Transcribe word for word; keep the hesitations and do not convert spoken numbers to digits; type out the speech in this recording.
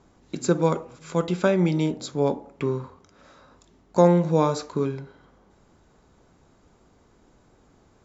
It's about forty five minutes' Walk to Kong Hwa School